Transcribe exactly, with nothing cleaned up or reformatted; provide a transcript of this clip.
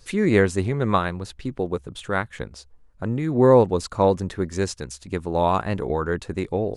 few years the human mind was peopled with abstractions. A new world was called into existence to give law and order to the old.